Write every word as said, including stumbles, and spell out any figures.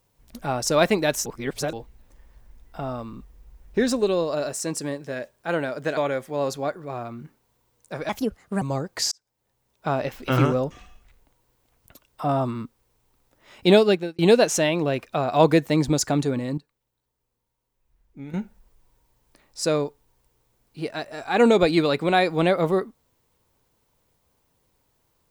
Uh, so I think that's cool. Um, here's a little uh, a sentiment that I don't know that I thought of while I was um, a few remarks, uh, if if uh-huh. you will. Um, you know, like the, you know that saying, like uh, all good things must come to an end. Mm-hmm. So, yeah, I, I don't know about you, but like when I whenever